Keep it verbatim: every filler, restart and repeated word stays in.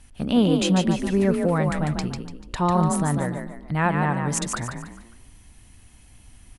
In age, he might be three or four and twenty, tall and slender, an out-and-out aristocrat.